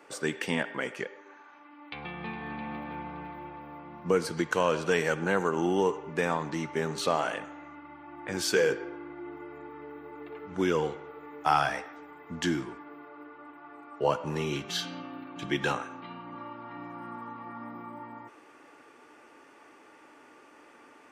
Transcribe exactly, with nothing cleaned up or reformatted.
they can't make it. But it's because they have never looked down deep inside and said, will I do what needs to be done?